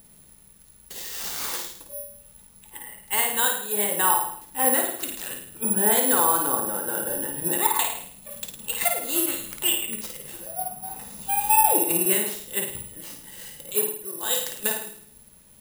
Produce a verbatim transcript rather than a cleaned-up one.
Eh no, yeah, no. Eh no, eh, no, no, no, no, no, no. Yes, like